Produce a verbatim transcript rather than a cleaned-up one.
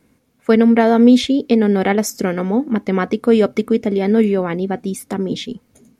Fue nombrado Amici en honor al astrónomo, matemático y óptico italiano Giovanni Battista Amici.